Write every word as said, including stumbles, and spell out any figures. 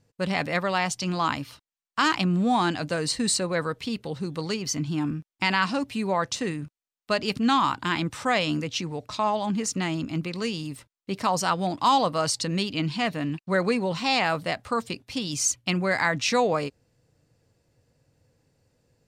but have everlasting life. I am one of those whosoever people who believes in him, and I hope you are too. But if not, I am praying that you will call on his name and believe, because I want all of us to meet in heaven, where we will have that perfect peace and where our joy